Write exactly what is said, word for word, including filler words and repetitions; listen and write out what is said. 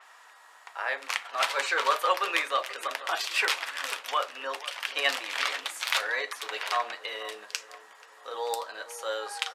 I'm not quite sure. Let's open these up because I'm not sure what milk candy means. Alright, so they come in little, and it says